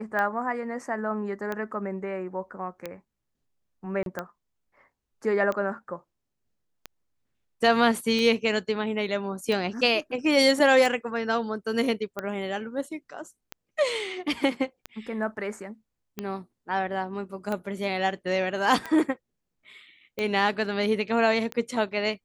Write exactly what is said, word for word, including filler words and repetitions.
Estábamos allá en el salón y yo te lo recomendé y vos como que, un momento, yo ya lo conozco. Chama, sí, es que no te imaginas la emoción. Es que, es que yo, yo se lo había recomendado a un montón de gente y por lo general no me hacían caso. Es que no aprecian. No, la verdad, muy pocos aprecian el arte, de verdad. Y nada, cuando me dijiste que no lo habías escuchado, quedé.